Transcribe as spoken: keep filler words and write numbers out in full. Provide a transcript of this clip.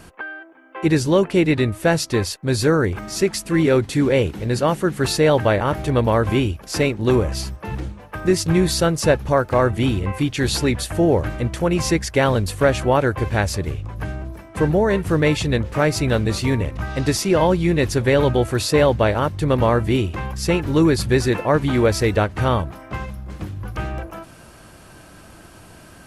It is located in Festus, Missouri, six three zero two eight and is offered for sale by Optimum R V, Saint Louis. This new Sunset Park R V and features sleeps four and twenty-six gallons fresh water capacity. For more information and pricing on this unit, and to see all units available for sale by Optimum R V, Saint Louis, visit R V U S A dot com.